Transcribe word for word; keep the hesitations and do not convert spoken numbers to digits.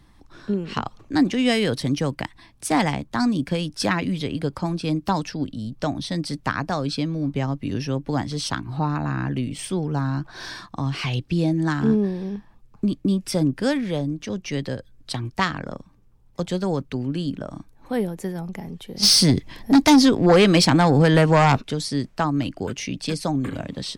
嗯，好，那你就越来越有成就感。再来，当你可以驾驭着一个空间到处移动，甚至达到一些目标，比如说不管是赏花啦、旅宿啦、呃、海边啦，嗯，你你整个人就觉得长大了，我觉得我独立了。会有这种感觉。是，那但是我也没想到我会 level up， 就是到美国去接送女儿的时